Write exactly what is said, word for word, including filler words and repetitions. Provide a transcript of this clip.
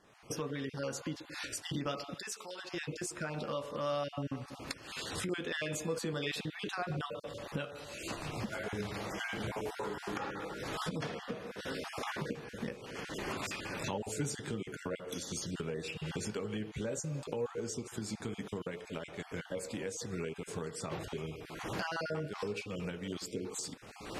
this was really uh, speed, speedy, but this quality and this kind of um, fluid and smoke simulation, real time, no. no. yeah. How physically correct is the simulation? Is it only pleasant or is it physically correct, like a F T S simulator, for example? Um, the original Navier stills.